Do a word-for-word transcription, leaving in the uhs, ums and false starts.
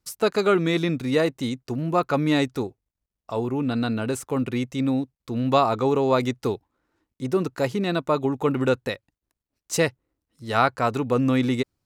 ಪುಸ್ತಕಗಳ್ ಮೇಲಿನ್ ರಿಯಾಯ್ತಿ ತುಂಬಾ ಕಮ್ಮಿ ಆಯ್ತು. ಅವ್ರು ನನ್ನ ನಡೆಸ್ಕೊಂಡ್ ರೀತಿನೂ ತುಂಬಾ ಅಗೌರವವಾಗಿತ್ತು. ಇದೊಂದ್ ಕಹಿ ನೆನಪಾಗ್ ಉಳ್ಕೊಂಡ್ಬಿಡತ್ತೆ. ಛೇ, ಯಾಕಾದ್ರೂ ಬಂದ್ನೋ ಇಲ್ಲಿಗೆ.